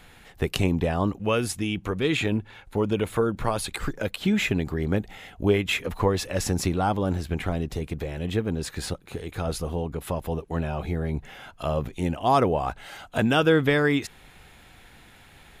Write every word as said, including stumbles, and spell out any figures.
that came down was the provision for the deferred prosecution agreement, which, of course, S N C-Lavalin has been trying to take advantage of and has caused the whole kerfuffle that we're now hearing of in Ottawa. Another very